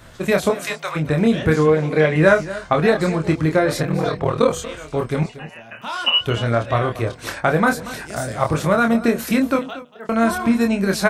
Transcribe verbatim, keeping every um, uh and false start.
Decía, son ciento veinte mil, pero en realidad habría que multiplicar ese número por dos, porque muchos en las parroquias. Además, aproximadamente cien personas piden ingresar